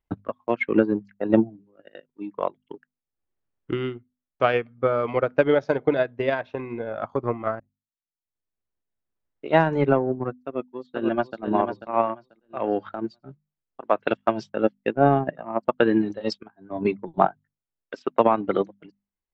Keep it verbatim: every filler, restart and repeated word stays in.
ما تتأخرش ولازم تكلمهم و وييجوا على طول. إمم، طيب مرتبي مثلًا يكون قد إيه عشان آخدهم معايا؟ يعني لو مرتبك وصل لمثلًا أربعة أو خمسة أربعة آلاف خمسة آلاف كده أعتقد إن ده يسمح إنهم ييجوا معاك، بس طبعًا بالإضافة ل